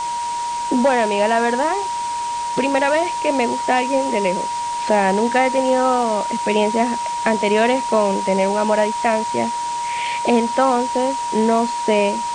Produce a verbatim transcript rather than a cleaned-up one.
Bueno, amiga, la verdad, primera vez que me gusta alguien de lejos. O sea, nunca he tenido experiencias anteriores con tener un amor a distancia. Entonces, no sé.